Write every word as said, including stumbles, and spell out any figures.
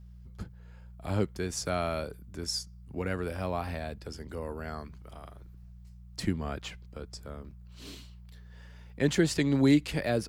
I hope this uh, this whatever the hell I had doesn't go around uh, too much. But um, interesting week as